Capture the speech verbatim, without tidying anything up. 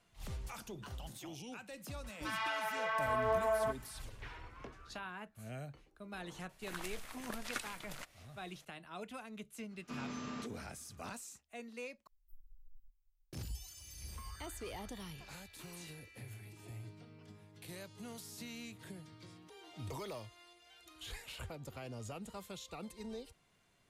Achtung! Attention! Attenzione! Ein Blitzwitz. Schatz, ja? Guck mal, ich hab dir einen Lebkuchen gebacken, ja? Weil ich dein Auto angezündet habe. Du hast was? Ein Lebkuchen. S W R drei. I told her everything, kept no secrets. Brüller, schreibt Rainer. Sandra verstand ihn nicht.